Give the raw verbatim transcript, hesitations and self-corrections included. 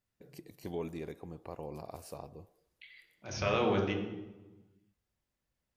Che, che vuol dire come parola asado? Assado vuol dire